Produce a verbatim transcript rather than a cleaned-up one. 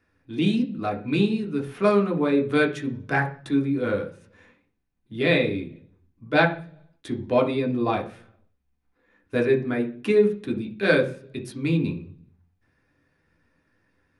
Lead, like me, the flown away virtue back to the earth, yea, back to body and life, that it may give to the earth its meaning.